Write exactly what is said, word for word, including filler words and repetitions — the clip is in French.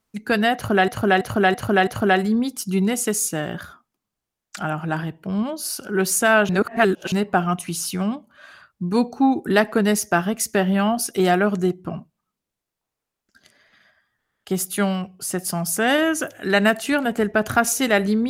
Connaître la lettre la lettre la lettre la lettre la limite du nécessaire. Alors la réponse, le sage n'est par intuition, beaucoup la connaissent par expérience et à leurs dépens. Question sept cent seize, la nature n'a-t-elle pas tracé la limite